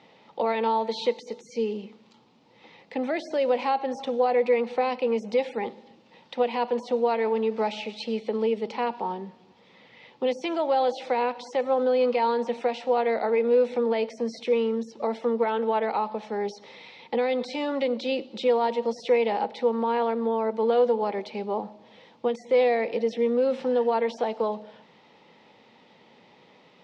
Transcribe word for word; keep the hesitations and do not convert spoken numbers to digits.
or in all the ships at sea. Conversely, what happens to water during fracking is different to what happens to water when you brush your teeth and leave the tap on. When a single well is fracked, several million gallons of fresh water are removed from lakes and streams or from groundwater aquifers and are entombed in deep geological strata up to a mile or more below the water table. Once there, it is removed from the water cycle